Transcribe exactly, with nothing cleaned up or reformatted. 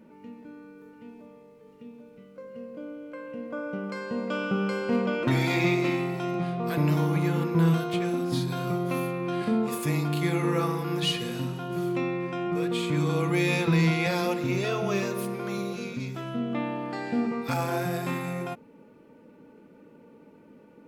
I know you're not yourself. You think you're on the shelf, but you're really out here with me. I